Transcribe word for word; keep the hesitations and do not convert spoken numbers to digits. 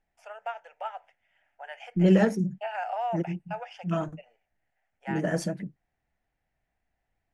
اسرار بعض البعض، وانا الحته دي للأسف. بحسها اه بحسها وحشه اه جدا يعني. للأسف.